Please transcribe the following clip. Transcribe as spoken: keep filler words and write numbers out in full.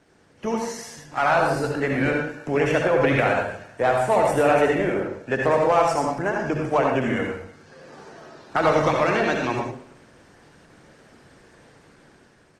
Tous rasent les murs pour échapper aux brigades. Et à force de raser les murs, les trottoirs sont pleins de poils de mur. Alors vous comprenez maintenant?